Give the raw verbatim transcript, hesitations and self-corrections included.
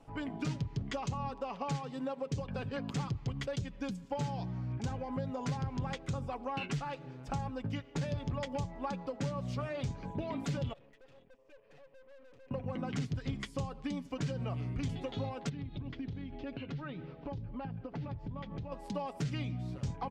been duped, the hard, the hard. You never thought that hip-hop would take it this far. Now I'm in the limelight cause I rhyme tight. Time to get paid, blow up like the world's trade. Born sinner. When I used to eat sardines for dinner. Peace to Ron G, Brucey B, Kid Capri, Funk Master Flex, Love Bug, Star Ski. I'm